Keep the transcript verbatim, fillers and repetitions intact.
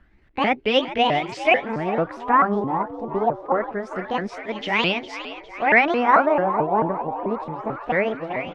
That Big Ben certainly looks strong enough to be a fortress against the giants or any other of the wonderful creatures of fairy tale.